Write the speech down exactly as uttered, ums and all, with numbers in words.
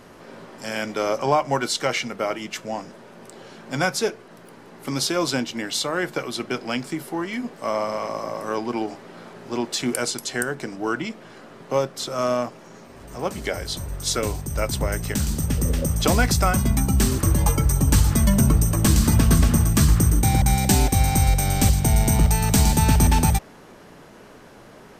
and uh, a lot more discussion about each one. And that's it from the sales engineer. Sorry if that was a bit lengthy for you, uh, or a little, little too esoteric and wordy, but uh, I love you guys, so that's why I care. Till next time.